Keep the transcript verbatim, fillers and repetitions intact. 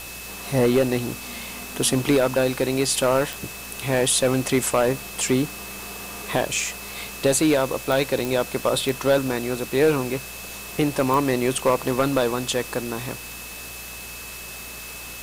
है या नहीं। तो सिंपली आप डायल करेंगे star hash seven three five three hash. जैसे ही आप अप्लाई करेंगे आपके पास ये ट्वेल्व मेन्यूज़ अपीयर होंगे। इन तमाम मेन्यूज़ को आपने वन बाय वन चेक करना है।